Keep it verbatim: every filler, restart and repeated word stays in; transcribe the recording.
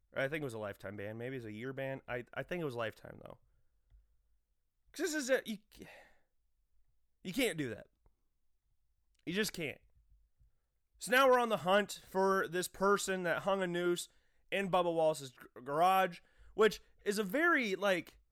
I think it was a lifetime ban. Maybe it's a year ban. I I think it was lifetime though. Because this is a you, you can't do that. You just can't. So now we're on the hunt for this person that hung a noose in Bubba Wallace's garage, which is a very like